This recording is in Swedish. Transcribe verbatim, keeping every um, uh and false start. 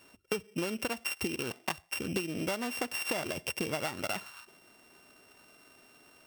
uppmuntrat till att binda någon slags kärlek till varandra.